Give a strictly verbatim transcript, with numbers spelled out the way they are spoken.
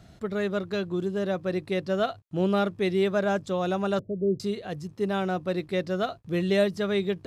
ഡ്രൈവർക്ക് ഗുരുതര പരിക്കേറ്റത്. മൂന്നാർ പെരിയവര ചോലമല സ്വദേശി അജിത്തിനാണ് പരിക്കേറ്റത്. വെള്ളിയാഴ്ച വൈകിട്ട്